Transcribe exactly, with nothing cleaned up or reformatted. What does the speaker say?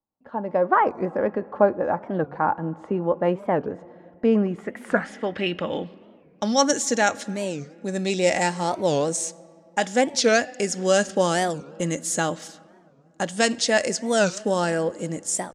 kind of go, right, is there a good quote that I can look at and see what they said as being these successful people? And one that stood out for me with Amelia Earhart was, adventure is worthwhile in itself. Adventure is worthwhile in itself.